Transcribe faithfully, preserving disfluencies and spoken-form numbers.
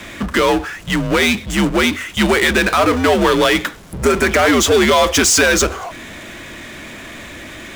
go, you wait, you wait, you wait, and then out of nowhere, like, the, the guy who's holding off just says,